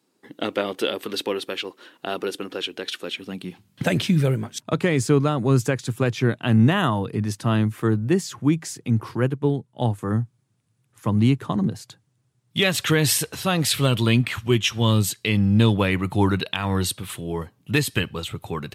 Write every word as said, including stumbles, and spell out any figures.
about uh, for the spoiler special, uh, but it's been a pleasure. Dexter Fletcher, thank you. Thank you very much. Okay, so that was Dexter Fletcher, and now it is time for this week's incredible offer from The Economist. Yes, Chris, thanks for that link, which was in no way recorded hours before this bit was recorded.